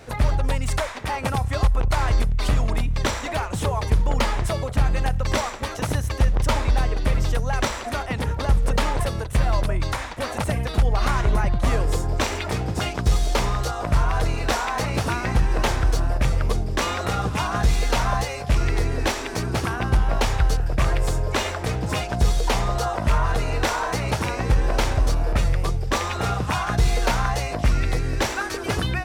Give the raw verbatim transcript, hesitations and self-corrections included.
Put the mini skirt hanging off your upper thigh, you cutie. You gotta show off your booty. So go jogging at the park with your sister Tootie. Now you finish your lap, nothing left to do except to tell me what's it take to pull a hottie like you.